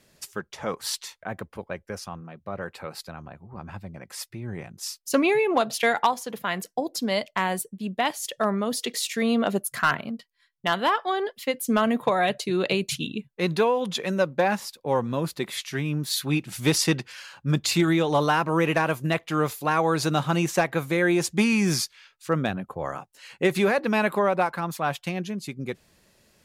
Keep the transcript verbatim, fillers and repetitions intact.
for toast. I could put like this on my butter toast and I'm like, ooh, I'm having an experience. So Merriam-Webster also defines ultimate as the best or most extreme of its kind. Now that one fits Manukora to a T. Indulge in the best or most extreme sweet viscid material elaborated out of nectar of flowers and the honey sac of various bees from Manukora. If you head to manukora.com slash tangents, you can get